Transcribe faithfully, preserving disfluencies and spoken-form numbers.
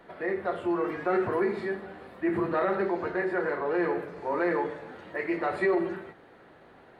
de esta suroriental provincia disfrutarán de competencias de rodeo, goleo, equitación,